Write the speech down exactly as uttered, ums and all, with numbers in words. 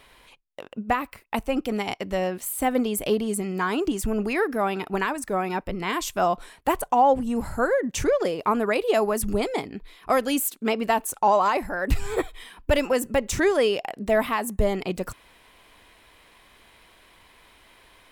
back, I think in the the seventies, eighties, and nineties, when we were growing up, when I was growing up in Nashville, that's all you heard truly on the radio was women, or at least maybe that's all I heard. but it was, but truly, there has been a decline.